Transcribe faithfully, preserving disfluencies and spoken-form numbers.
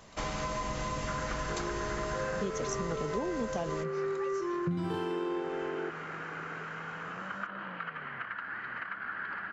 Ветер с моря дул Натали.